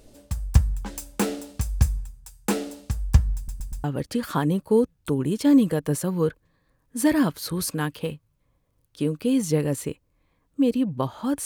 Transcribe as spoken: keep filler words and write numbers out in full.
باورچی خانے کو توڑے جانے کا تصور ذرا افسوسناک ہے کیونکہ اس جگہ سے میری بہت